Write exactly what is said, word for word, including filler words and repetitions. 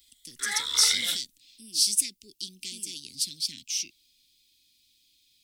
的这种气氛，实在不应该再延烧下去。